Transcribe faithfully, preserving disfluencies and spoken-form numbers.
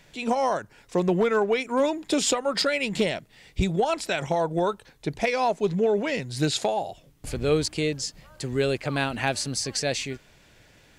hard from the winter weight room to summer training camp. He wants that hard work to pay off with more wins this fall. For those kids to really come out and have some success.